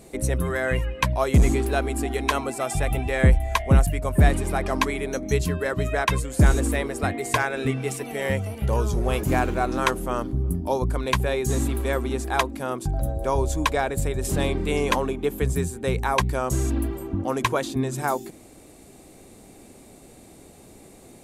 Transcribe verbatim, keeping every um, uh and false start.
Temporary. All you niggas love me till your numbers on secondary. When I speak on facts, it's like I'm reading obituaries. Rappers who sound the same, it's like they silently disappearing. Those who ain't got it, I learn from. Overcome their failures and see various outcomes. Those who got it say the same thing, only difference is their outcome. Only question is how.